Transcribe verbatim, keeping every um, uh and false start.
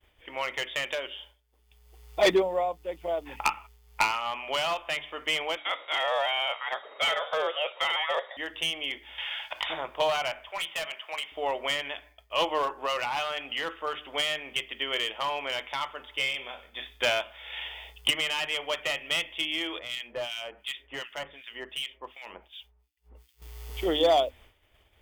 Good morning, Coach Santos. How you doing, Rob? Thanks for having me. Uh, um, well, thanks for being with us. Your team, you pull out a twenty-seven twenty-four win over Rhode Island. Your first win, get to do it at home in a conference game. Just uh, give me an idea of what that meant to you and uh, just your impressions of your team's performance. Sure, yeah.